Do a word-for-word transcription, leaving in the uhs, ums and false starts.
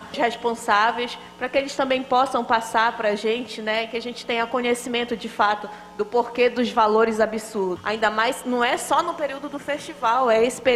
responsáveis, para que eles também possam passar para a gente, né, que a gente tenha conhecimento de fato do porquê dos valores absurdos. Ainda mais, não é só no período do festival, é esse período